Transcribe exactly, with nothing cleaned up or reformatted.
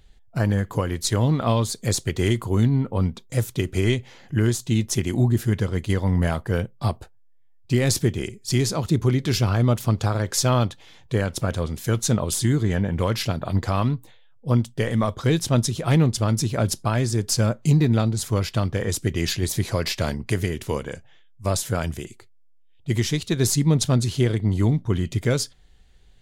Eine Koalition aus S P D, Grünen und F D P löst die C D U-geführte Regierung Merkel ab. Die S P D, sie ist auch die politische Heimat von Tarek Saad, der zweitausendvierzehn aus Syrien in Deutschland ankam und der im April zweitausendeinundzwanzig als Beisitzer in den Landesvorstand der S P D Schleswig-Holstein gewählt wurde. Was für ein Weg. Die Geschichte des siebenundzwanzigjährigen Jungpolitikers